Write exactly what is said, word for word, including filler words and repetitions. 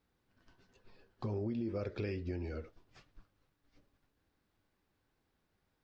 Con Willie Barclay júnior